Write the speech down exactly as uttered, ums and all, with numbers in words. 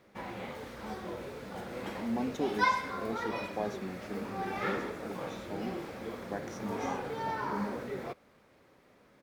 Mantle is also twice mentioned in the first folk song "Waxen's Buckle More".